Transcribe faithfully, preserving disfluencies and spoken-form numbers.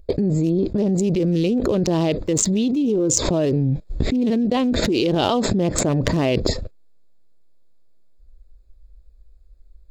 Sie, wenn Sie dem Link unterhalb des Videos folgen. Vielen Dank für Ihre Aufmerksamkeit.